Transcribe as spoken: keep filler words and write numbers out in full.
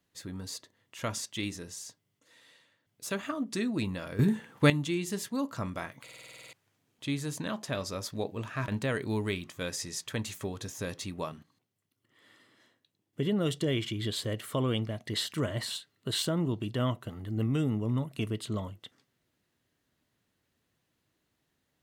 So we must trust Jesus. So how do we know when Jesus will come back? Jesus now tells us what will happen. Derek will read verses twenty-four to thirty-one. But in those days, Jesus said, following that distress, the sun will be darkened and the moon will not give its light.